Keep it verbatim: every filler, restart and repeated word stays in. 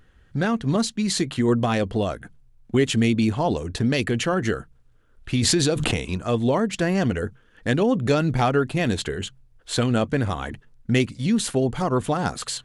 Mount must be secured by a plug, which may be hollowed to make a charger. Pieces of cane of large diameter and old gunpowder canisters, sewn up in hide, make useful powder flasks.